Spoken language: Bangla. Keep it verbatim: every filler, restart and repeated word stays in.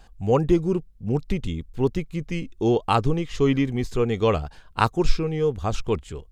মন্টেগুর মূর্তিটি প্রতিকৃতি ও আধুনিক শৈলীর মিশ্রণে গড়া আকর্ষণীয় ভাস্কর্য